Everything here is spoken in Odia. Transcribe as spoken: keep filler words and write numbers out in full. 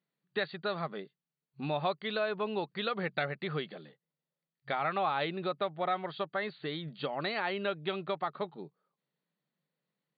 ଅତ୍ୟାଶିତ ଭାବେ ମହକିଲ ଏବଂ ଓକିଲ ଭେଟାଭେଟି ହୋଇଗଲେ, କାରଣ ଆଇନଗତ ପରାମର୍ଶ ପାଇଁ ସେଇ ଜଣେ ଆଇନଜ୍ଞଙ୍କ ପାଖକୁ